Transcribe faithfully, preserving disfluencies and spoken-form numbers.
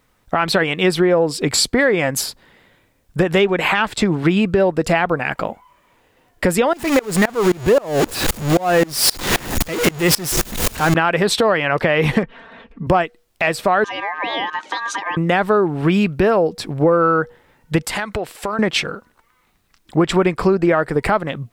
or I'm sorry, in Israel's experience, that they would have to rebuild the tabernacle. Because the only thing that was never rebuilt was, this is, I'm not a historian, okay? But as far as never rebuilt were the temple furniture, which would include the Ark of the Covenant.